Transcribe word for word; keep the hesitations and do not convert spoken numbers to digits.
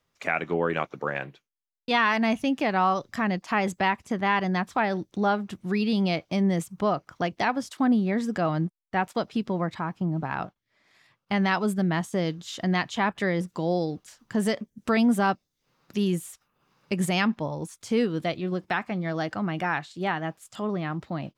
category, not the brand. Yeah, and I think it all kind of ties back to that, and that's why I loved reading it in this book. Like, that was twenty years ago, and that's what people were talking about. And that was the message, and that chapter is gold because it brings up these examples, too, that you look back and you're like, oh my gosh, yeah, that's totally on point.